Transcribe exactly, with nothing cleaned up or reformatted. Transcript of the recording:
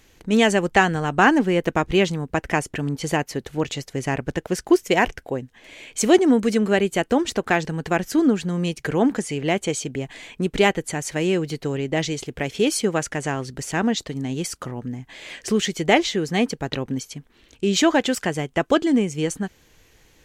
Меня зовут Анна Лобанова, и это по-прежнему подкаст про монетизацию творчества и заработок в искусстве «Арткоин». Сегодня мы будем говорить о том, что каждому творцу нужно уметь громко заявлять о себе, не прятаться от своей аудитории, даже если профессия у вас, казалось бы, самая что ни на есть скромная. Слушайте дальше и узнаете подробности. И еще хочу сказать, доподлинно известно,